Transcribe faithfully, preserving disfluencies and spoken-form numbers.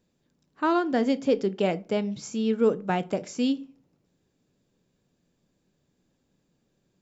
how long does it take to get Dempsey Road by taxi